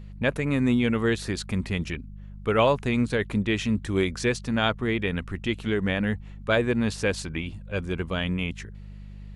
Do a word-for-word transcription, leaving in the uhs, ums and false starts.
Nothing in the universe is contingent, but all things are conditioned to exist and operate in a particular manner by the necessity of the divine nature.